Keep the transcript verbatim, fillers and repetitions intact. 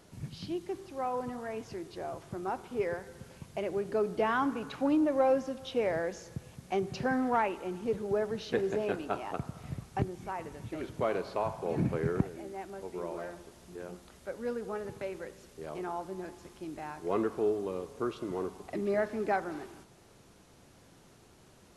She could throw an eraser, Joe, from up here, and it would go down between the rows of chairs and turn right and hit whoever she was aiming at on the side of the face. She was quite a softball player. And, and that must overall, be where, yeah. But really one of the favorites yeah. in all the notes that came back. Wonderful uh, person, wonderful teacher. American government.